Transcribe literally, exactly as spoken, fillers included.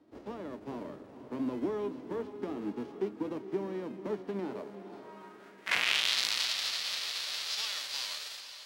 Firepower from the world's first gun to speak with the fury of bursting atoms.